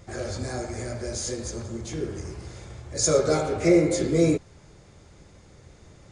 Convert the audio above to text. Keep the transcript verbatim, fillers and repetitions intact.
Because now you have that sense of maturity. And so Doctor came to me